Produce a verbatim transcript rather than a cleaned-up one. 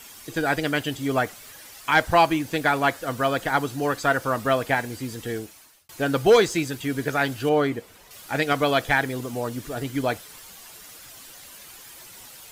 it's, I think I mentioned to you, like, I probably think I liked Umbrella. I was more excited for Umbrella Academy Season two than The Boys Season two because I enjoyed, I think, Umbrella Academy a little bit more. And you, I think you liked